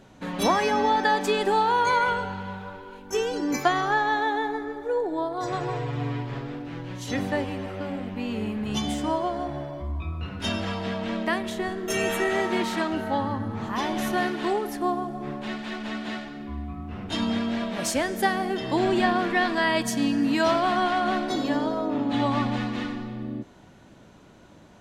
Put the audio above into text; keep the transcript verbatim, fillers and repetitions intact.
我有我的寄托，平凡如我，是非何必明说？单身女子的生活还算不错。我现在不要让爱情拥有我。